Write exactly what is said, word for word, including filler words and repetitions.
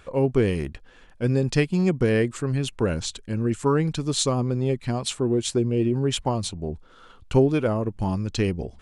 obeyed, and then taking a bag from his breast and referring to the sum and the accounts for which they made him responsible, told it out upon the table.